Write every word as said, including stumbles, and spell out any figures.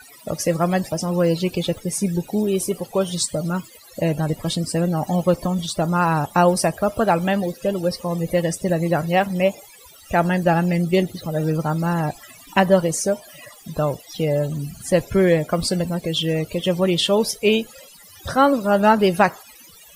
Donc, c'est vraiment une façon de voyager que j'apprécie beaucoup et c'est pourquoi, justement, euh, dans les prochaines semaines, on, on retourne justement à, à Osaka, pas dans le même hôtel où est-ce qu'on était resté l'année dernière, mais quand même dans la même ville puisqu'on avait vraiment adoré ça. Donc, euh, c'est un peu comme ça maintenant que je que je vois les choses et prendre vraiment des vacances.